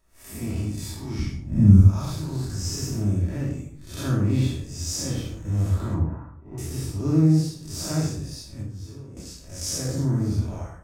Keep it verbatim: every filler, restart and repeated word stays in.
And swoosh. And the obstacles consistently ahead. Determination is essential in overcoming. It's this willingness, decisiveness, and resilience that sets Marines apart.